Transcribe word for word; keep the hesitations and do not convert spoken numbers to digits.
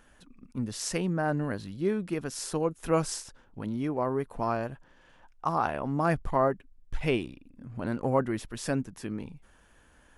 In the same manner as you give a sword thrust when you are required, I, on my part, pay when an order is presented to me.